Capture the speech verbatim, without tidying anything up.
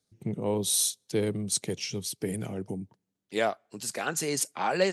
aus dem Sketches of Spain Album. Ja, und das Ganze ist alles